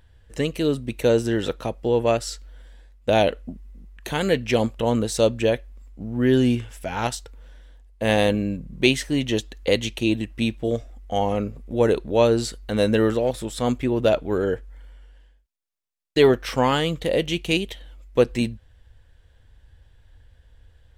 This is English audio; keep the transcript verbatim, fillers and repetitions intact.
I think it was because there's a couple of us that kind of jumped on the subject really fast and basically just educated people on what it was. And then there was also some people that were they were trying to educate, but they